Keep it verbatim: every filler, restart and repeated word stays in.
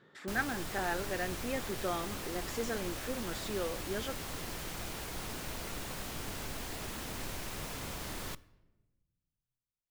Fonamental garantir a tothom l'accés a la informació i els